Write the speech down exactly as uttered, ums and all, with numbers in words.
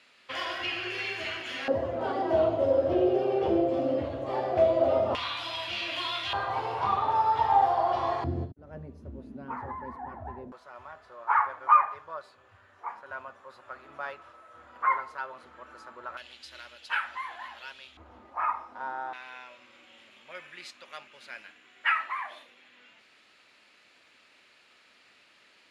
Tapos na surprise party kay Boss Amat. So happy birthday, boss. Salamat po sa pag-invite. Walang sawang suporta sa Bulacan Hits. Salamat, salamat po ng marami. Um, more bliss to come po sana.